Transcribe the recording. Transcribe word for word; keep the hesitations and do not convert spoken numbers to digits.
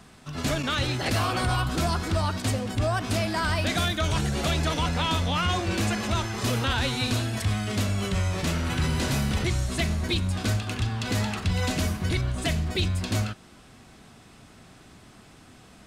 Tonight they're gonna rock, rock, rock till broad daylight. They're going to rock, going to rock around the clock tonight. Hit that beat, hit that beat.